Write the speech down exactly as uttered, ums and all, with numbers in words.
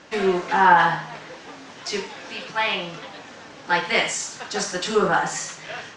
to uh, to be playing like this, just the two of us.